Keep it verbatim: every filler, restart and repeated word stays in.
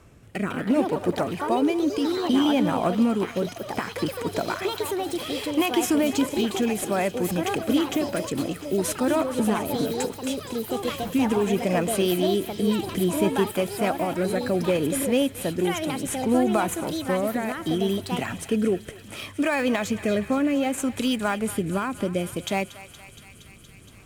radno, poput ovih pomenutih, ili je na odmoru od takvih putovanja. Neki su već ispričali svoje putničke priče, pa ćemo ih uskoro zajedno čuti. Pridružite nam se i vi i prisetite se odlazaka u beli svet sa društvom iz kluba, s folklora ili dramske grupe. Brojevi naših telefona jesu tri dvadeset dva pedeset četiri